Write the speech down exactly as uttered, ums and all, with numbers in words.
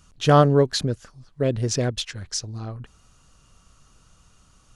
John Rokesmith read his abstracts aloud.